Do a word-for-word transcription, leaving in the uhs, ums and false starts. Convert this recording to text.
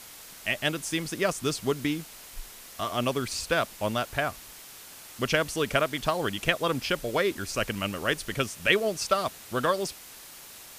And it seems that, yes, this would be a another step on that path, which absolutely cannot be tolerated. You can't let them chip away at your Second Amendment rights because they won't stop, regardless